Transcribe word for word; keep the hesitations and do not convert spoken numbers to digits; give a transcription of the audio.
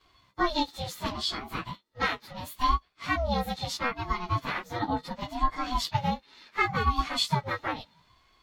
با یک تیر نشان زده. مرد تونسته هم نیاز کشور به واردات ابزار ارتوپدی رو کاهش بده، هم برای هشتاد نفری